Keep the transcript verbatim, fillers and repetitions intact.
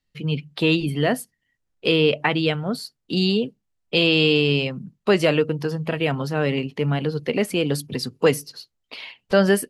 definir qué islas eh, haríamos y eh, pues ya luego entonces entraríamos a ver el tema de los hoteles y de los presupuestos. Entonces,